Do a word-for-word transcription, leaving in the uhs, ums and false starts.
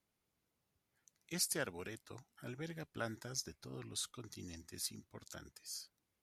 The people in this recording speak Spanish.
Este arboreto alberga plantas de todos los continentes importantes.